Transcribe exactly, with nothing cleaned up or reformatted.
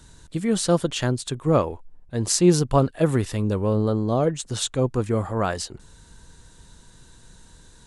Give yourself a chance to grow, and seize upon everything that will enlarge the scope of your horizon.